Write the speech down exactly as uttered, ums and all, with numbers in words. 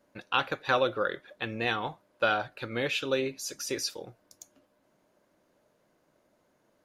An a cappella group and now they're commercially successful.